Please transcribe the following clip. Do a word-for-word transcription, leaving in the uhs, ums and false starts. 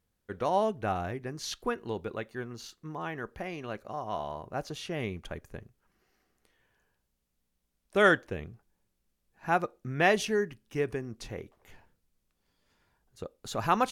Their dog died, and squint a little bit like you're in minor pain, like, oh, that's a shame type thing. Third thing, have a measured give and take. So, so how much